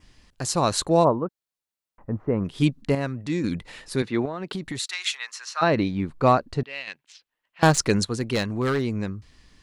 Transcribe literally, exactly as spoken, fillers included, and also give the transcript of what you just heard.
I saw a squaw look and saying, "Heap damn dude, so if you want to keep your station in society, you've got to dance." Haskins was again worrying them.